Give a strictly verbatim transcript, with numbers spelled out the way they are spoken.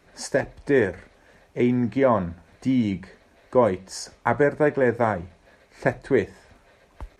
Stepdir, Eingion, Dug, Goets, Aberdaugleddau, Lletwyth.